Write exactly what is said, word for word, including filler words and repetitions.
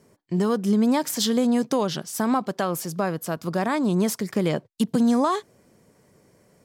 Да вот для меня, к сожалению, тоже. Сама пыталась избавиться от выгорания несколько лет. И поняла,